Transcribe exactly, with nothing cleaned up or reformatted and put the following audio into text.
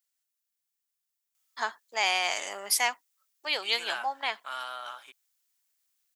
Hả? Là, ờ, sao? Ví dụ Kiểu như như những là, môn nào? ờ,